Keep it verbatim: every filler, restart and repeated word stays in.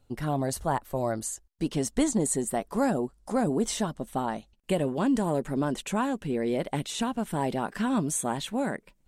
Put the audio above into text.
commerce platforms. Because businesses that grow, grow with Shopify. Get a one dollar per month trial period at shopify.com slash work.